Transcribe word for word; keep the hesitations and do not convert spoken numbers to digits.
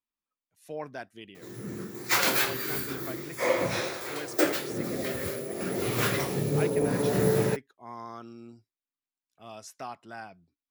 for that video. For example, if I click on O S I can actually click on uh, Start Lab.